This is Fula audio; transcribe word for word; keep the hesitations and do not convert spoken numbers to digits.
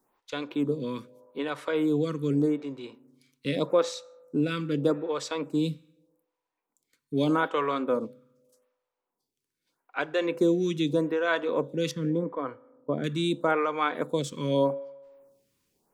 cankiɗo o ina fayi wargol leydi ndi e Écosse lamɗo debbo o sanki wona to London addani kewuji gandiraɗi Operation Lincoln ko adi parlement Écosse o